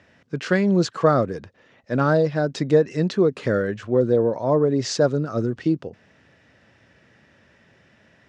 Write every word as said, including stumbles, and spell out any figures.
The train was crowded, and I had to get into a carriage where there were already seven other people.